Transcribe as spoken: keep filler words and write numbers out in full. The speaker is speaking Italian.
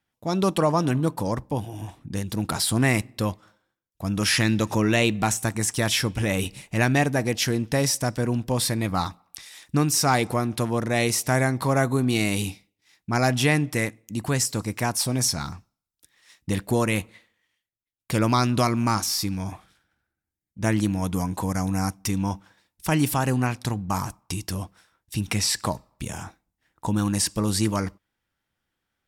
Quando trovano il mio corpo dentro un cassonetto. Quando scendo con lei basta che schiaccio play e la merda che c'ho in testa per un po' se ne va. Non sai quanto vorrei stare ancora coi miei, ma la gente di questo che cazzo ne sa? Del cuore che lo mando al massimo. Dagli modo ancora un attimo, fagli fare un altro battito finché scoppia come un esplosivo al